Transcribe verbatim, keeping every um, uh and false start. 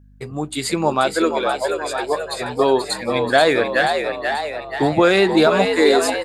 es muchísimo más de lo que le hace siendo, siendo InDriver, ¿ya? Tú puedes, digamos que